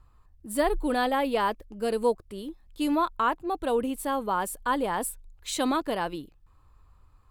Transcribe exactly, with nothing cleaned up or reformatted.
जर कुणाला यात गर्वोक्ती किंवा आत्मप्रौढीचा वास आल्यास क्षमा करावी.